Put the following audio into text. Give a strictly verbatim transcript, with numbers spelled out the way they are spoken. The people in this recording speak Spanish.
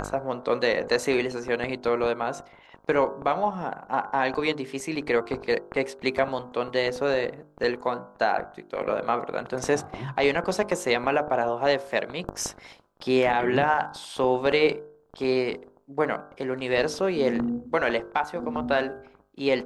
un montón de, de civilizaciones y todo lo demás. Pero vamos a, a- a algo bien difícil y creo que, que, que explica un montón de eso de, del contacto y todo lo demás, ¿verdad? Entonces, Ajá. hay una cosa que se llama la paradoja de Fermix, que Ok. habla sobre que, bueno, el universo y el, bueno, el espacio como tal y el